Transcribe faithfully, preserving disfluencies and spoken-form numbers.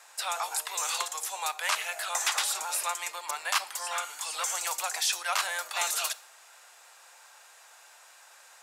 I was pulling hoes before my bank had come. I'm super slimy, but my neck on piranha. Pull up on your block and shoot out the Impala.